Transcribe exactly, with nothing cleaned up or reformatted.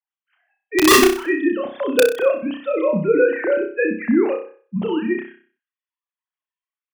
Et le président fondateur du Salon de la Jeune Lecture, Brice